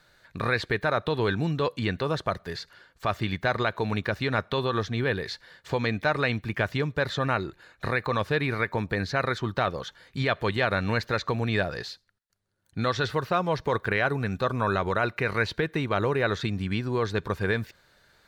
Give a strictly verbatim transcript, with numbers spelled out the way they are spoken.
Respetar a todo el mundo y en todas partes, facilitar la comunicación a todos los niveles, fomentar la implicación personal, reconocer y recompensar resultados y apoyar a nuestras comunidades. Nos esforzamos por crear un entorno laboral que respete y valore a los individuos de procedencia